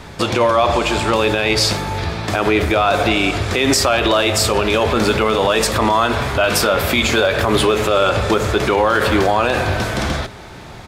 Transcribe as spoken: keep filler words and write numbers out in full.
The door up, which is really nice. And we've got the inside lights, so when he opens the door, the lights come on. That's a feature that comes with the, with the door if you want it.